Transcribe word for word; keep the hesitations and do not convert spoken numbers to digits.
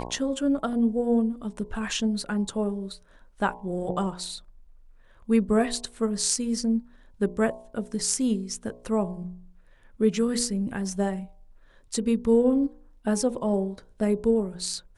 children unworn of the passions and toils that wore us. We breast for a season the breadth of the seas that throng, rejoicing as they, to be born as of old they bore us